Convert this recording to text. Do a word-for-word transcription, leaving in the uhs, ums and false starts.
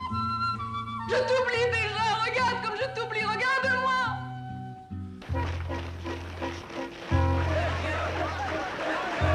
Je t'oublie déjà, regarde comme je t'oublie, regarde-moi.